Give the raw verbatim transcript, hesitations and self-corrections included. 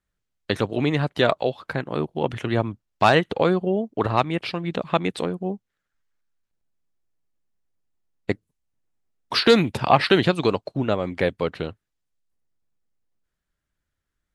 Ich glaube, Rumänien hat ja auch kein Euro, aber ich glaube, die haben bald Euro oder haben jetzt schon wieder, haben jetzt Euro. Ja, stimmt, ah, stimmt, ich habe sogar noch Kuna in meinem Geldbeutel.